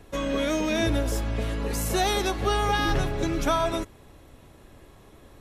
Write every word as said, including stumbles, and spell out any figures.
We're winners. They say that we're out of control.